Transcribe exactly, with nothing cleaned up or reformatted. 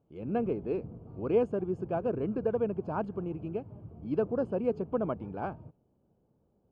என்னங்க இது? ஒரே சர்வீஸுக்காக ரெண்டு தடவை எனக்கு சார்ஜ் பண்ணிருக்கீங்க. இத கூட சரியா செக் பண்ண மாட்டீங்களா?